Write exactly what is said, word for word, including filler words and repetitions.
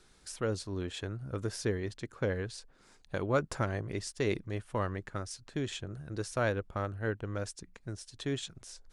resolution of the series declares at what time a state may form a constitution and decide upon her domestic institutions.